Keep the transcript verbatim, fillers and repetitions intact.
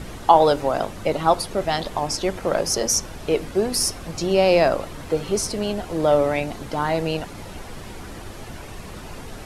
Olive oil. It helps prevent osteoporosis. It boosts D A O, the histamine-lowering diamine